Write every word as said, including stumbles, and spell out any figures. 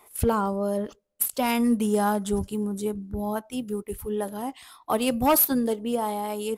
Flower stand दिया जो कि मुझे बहुत ही ब्यूटीफुल लगा है और ये बहुत सुंदर भी आया है। ये